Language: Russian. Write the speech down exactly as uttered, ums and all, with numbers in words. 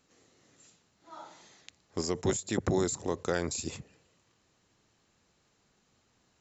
запусти поиск вакансий